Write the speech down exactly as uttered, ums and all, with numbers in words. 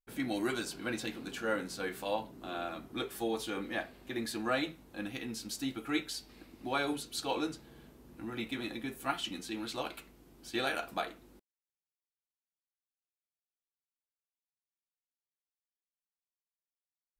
a few more rivers. We've only taken up the Treryn so far. Uh, look forward to um, yeah, getting some rain and hitting some steeper creeks, Wales, Scotland, and really giving it a good thrashing and seeing what it's like. See you later, bye.